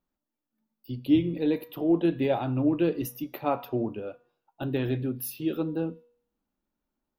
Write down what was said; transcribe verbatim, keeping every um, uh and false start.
Die Gegenelektrode der Anode ist die Kathode, an der reduzierende